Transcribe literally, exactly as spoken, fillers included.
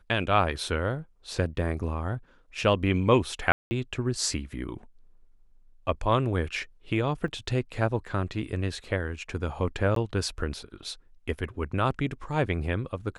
"And I, sir," said Danglars, "shall be most happy to receive you." Upon which he offered to take Cavalcanti in his carriage to the Hôtel des Princes, if it would not be depriving him of the